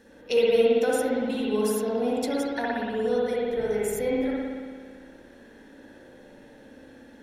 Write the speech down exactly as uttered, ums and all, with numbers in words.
Eventos en vivo son hechos a menudo dentro del centro